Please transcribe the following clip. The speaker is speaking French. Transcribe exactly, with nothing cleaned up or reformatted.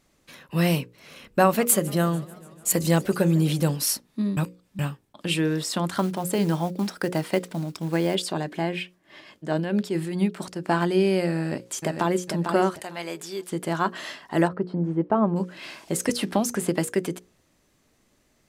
Ouais, bah, en fait, ça devient ça devient un peu comme une évidence. Mmh. Là, là. Je suis en train de penser à une rencontre que tu as faite pendant ton voyage sur la plage, d'un homme qui est venu pour te parler, euh, qui t'a parlé de ton corps, ta maladie, et cetera, alors que tu ne disais pas un mot. Est-ce que tu penses que c'est parce que tu étais